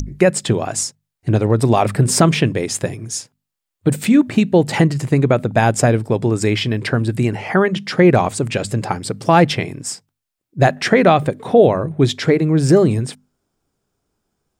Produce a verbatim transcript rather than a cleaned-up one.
gets to us. In other words, a lot of consumption-based things. But few people tended to think about the bad side of globalization in terms of the inherent trade-offs of just-in-time supply chains. That trade-off at core was trading resilience